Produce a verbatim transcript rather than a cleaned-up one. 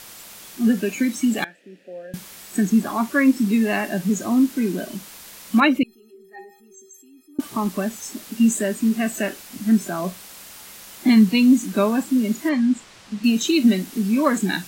the troops he's asking for, since he's offering to do that of his own free will. My thinking is that if he succeeds in the conquest he says he has set himself, and things go as he intends, the achievement is yours, Matthew.